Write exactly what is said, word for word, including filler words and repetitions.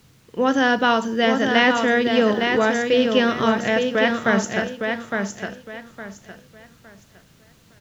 What about that what letter about that you letter were speaking of at breakfast? breakfast?